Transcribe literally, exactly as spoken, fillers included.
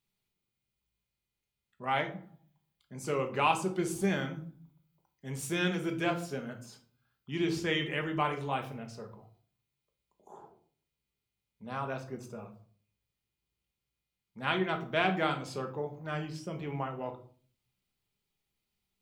Right? And so if gossip is sin, and sin is a death sentence, you just saved everybody's life in that circle. Now that's good stuff. Now you're not the bad guy in the circle. Now you, some people might walk